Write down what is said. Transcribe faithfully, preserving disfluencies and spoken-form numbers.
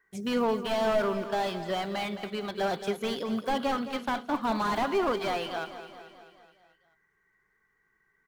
भी हो गया है और उनका एंजॉयमेंट भी मतलब अच्छे से ही उनका क्या उनके साथ तो हमारा भी हो जाएगा।